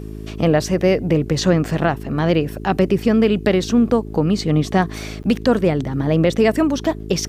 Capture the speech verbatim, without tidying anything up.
en la sede del P S O E en Ferraz, en Madrid, a petición del presunto comisionista Víctor de Aldama. La investigación busca esclarecer